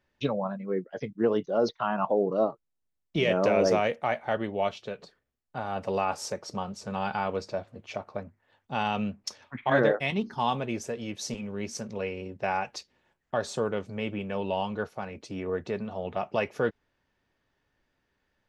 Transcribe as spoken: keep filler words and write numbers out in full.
original one anyway, I think really does kind of hold up. Yeah, you know? It does. Like, I, I I rewatched it uh, the last six months, and I, I was definitely chuckling. Um, sure. Are there any comedies that you've seen recently that are sort of maybe no longer funny to you or didn't hold up? Like for